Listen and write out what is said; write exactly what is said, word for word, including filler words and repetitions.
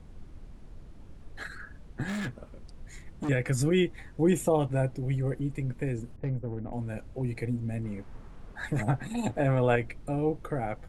Yeah, because we we thought that we were eating things things that were on the all-you-can-eat menu. And we're like, oh crap.